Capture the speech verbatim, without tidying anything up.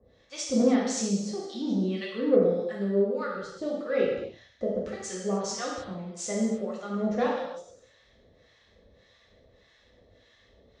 This demand seemed so easy and agreeable, and the reward was so great, that the princes lost no time in setting forth on their travels.